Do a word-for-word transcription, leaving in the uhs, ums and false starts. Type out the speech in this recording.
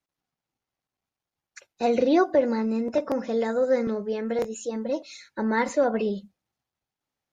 El río permanente congelado de noviembre-diciembre a marzo-abril.